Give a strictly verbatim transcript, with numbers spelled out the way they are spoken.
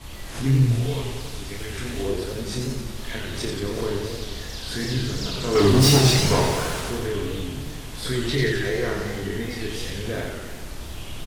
英国已经跟中国重新开始建交关系，所以日本拿到了一切情报都没有意义，所以这也才让人类学的前一代